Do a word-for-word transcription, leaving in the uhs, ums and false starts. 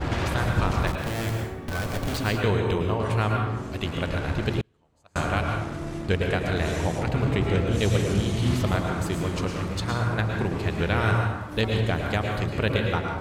สร้างความแตกแยกใช้โดยโดนัลด์ทรัมป์อดีตประธานาธิบดีของสหรัฐโดยในการแถลงของรัฐมนตรีเบอร์นีในวันนี้ที่สมาคมสื่อมวลชนแห่งชาติณกรุงแคนเบอราได้มีการย้ำถึงประเด็นหลัก